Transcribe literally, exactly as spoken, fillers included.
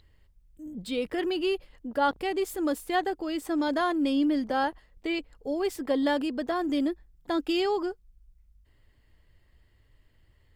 जेकर मिगी गाह्कै दी समस्या दा कोई समाधान नेईं मिलदा ऐ ते ओह् इस गल्ला गी बधांदे न तां केह् होग?